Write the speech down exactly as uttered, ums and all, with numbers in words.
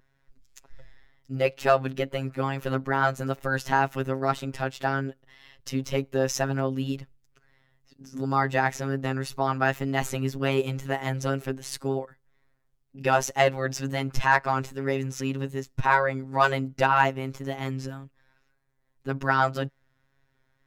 Nick Chubb would get things going for the Browns in the first half with a rushing touchdown to take the seven oh lead. Lamar Jackson would then respond by finessing his way into the end zone for the score. Gus Edwards would then tack on to the Ravens' lead with his powering run and dive into the end zone. The Browns would